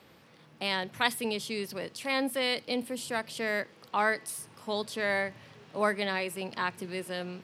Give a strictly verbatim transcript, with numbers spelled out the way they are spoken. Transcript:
and pressing issues with transit, infrastructure, arts, culture, organizing, activism,